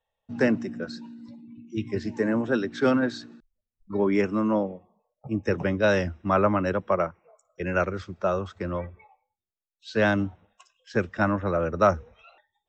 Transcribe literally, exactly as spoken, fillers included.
auténticas y que si tenemos elecciones, el gobierno no intervenga de mala manera para generar resultados que no sean cercanos a la verdad.